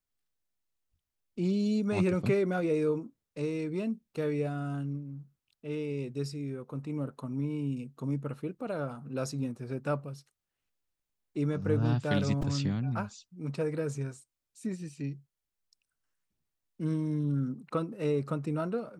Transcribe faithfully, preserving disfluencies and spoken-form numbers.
Y me ¿Cómo te dijeron fue? que me había ido eh, bien, que habían eh, decidido continuar con mi, con mi perfil para las siguientes etapas. Y me Ah, preguntaron, ah, felicitaciones. muchas gracias. Sí, sí, sí. Mm, con- eh, continuando,